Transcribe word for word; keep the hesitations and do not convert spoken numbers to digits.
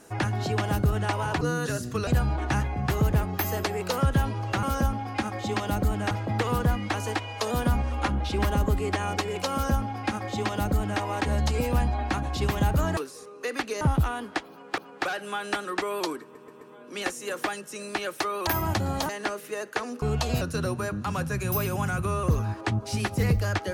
Uh, she wanna go down, I go. Just pull it up, uh, go down. I said, baby, go down, go down. Uh, she wanna go down, go down. I said, go down. Uh, she wanna go get down, baby, go down. Uh, she wanna go down, what dirty one. Uh, she wanna go down. Baby, get on. Bad man on the road. Me, I see a fine thing, me a fro. I know if you come good to the web, I'ma take it where you wanna go. She take up the